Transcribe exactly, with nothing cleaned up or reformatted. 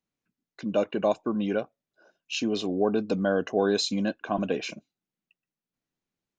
Conducted off Bermuda, she was awarded the Meritorious Unit Commendation.